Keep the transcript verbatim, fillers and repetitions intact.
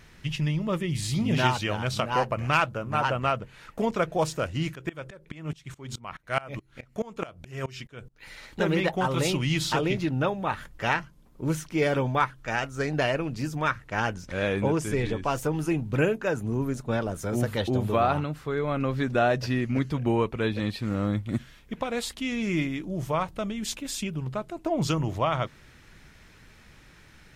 A gente nenhuma vezinha, Gesiel, nessa nada, Copa, nada, nada, nada, nada. Contra a Costa Rica, teve até pênalti que foi desmarcado. Contra a Bélgica, também, também contra além, a Suíça. Além que... de não marcar, os que eram marcados ainda eram desmarcados. É, Ou seja, isso. passamos em brancas nuvens com relação a essa o, questão o do V A R. O V A R não foi uma novidade muito boa pra gente, não. Hein? E parece que o V A R tá meio esquecido, não tá? Estão usando o V A R...